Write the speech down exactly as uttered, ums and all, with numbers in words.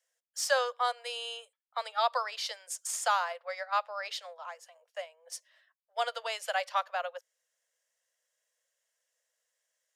So on the on the operations side, where you're operationalizing things, one of the ways that I talk about it with